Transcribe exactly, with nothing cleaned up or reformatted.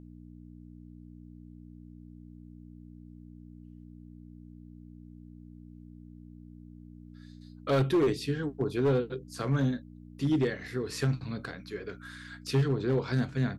呃，对，其实我觉得咱们第一点是有相同的感觉的。其实我觉得我还想分享